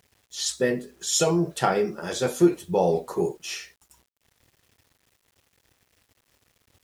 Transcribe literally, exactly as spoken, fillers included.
Spent some time as a football coach.